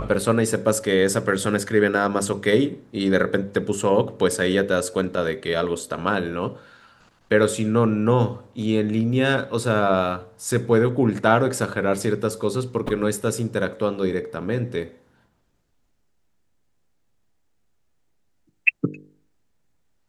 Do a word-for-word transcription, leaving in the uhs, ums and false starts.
persona y sepas que esa persona escribe nada más ok y de repente te puso ok, pues ahí ya te das cuenta de que algo está mal, ¿no? Pero si no, no. Y en línea, o sea, se puede ocultar o exagerar ciertas cosas porque no estás interactuando directamente.